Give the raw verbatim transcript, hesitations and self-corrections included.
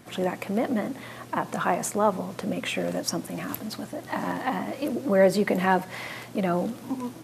Actually, that commitment at the highest level to make sure that something happens with it. Uh, uh, it whereas you can have, you know,